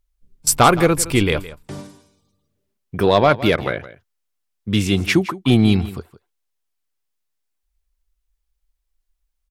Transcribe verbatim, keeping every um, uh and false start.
Старгородский лев. Глава первая. Безенчук и нимфы.